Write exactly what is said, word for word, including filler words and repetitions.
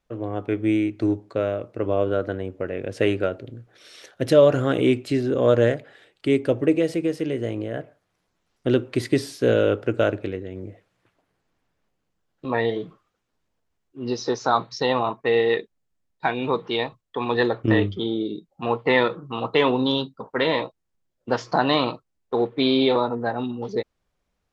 और वहाँ पे भी धूप का प्रभाव ज़्यादा नहीं पड़ेगा, सही कहा तुमने। अच्छा, और हाँ एक चीज़ और है कि कपड़े कैसे कैसे ले जाएंगे यार? मतलब किस किस अ, प्रकार के ले जाएंगे? भाई जिस हिसाब से वहाँ पे ठंड होती है, तो मुझे लगता है हम्म। कि मोटे मोटे ऊनी कपड़े, दस्ताने, टोपी और गर्म मोजे।